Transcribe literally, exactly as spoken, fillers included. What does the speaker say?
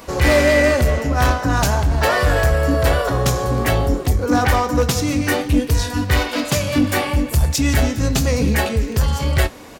Girl, I bought the ticket. I didn't make it.